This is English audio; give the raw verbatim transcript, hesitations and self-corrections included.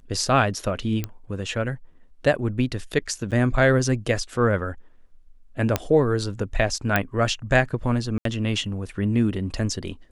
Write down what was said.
Besides, thought he, with a shudder, that would be to fix the vampire as a guest forever, and the horrors of the past night rushed back upon his imagination with renewed intensity.